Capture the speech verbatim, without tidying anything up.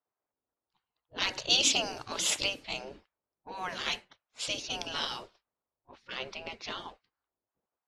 like eating or sleeping, or like seeking love or finding a job.